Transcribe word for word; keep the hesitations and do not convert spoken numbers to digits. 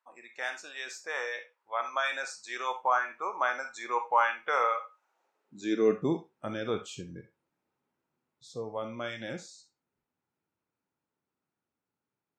ఇది క్యాన్సిల్ చేస్తే one minus zero point two minus zero point zero two అనేది వచ్చింది. So one minus